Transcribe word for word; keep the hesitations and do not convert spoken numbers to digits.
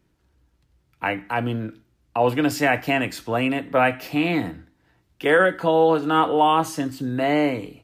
I I mean, I was going to say I can't explain it, but I can. Gerrit Cole has not lost since May.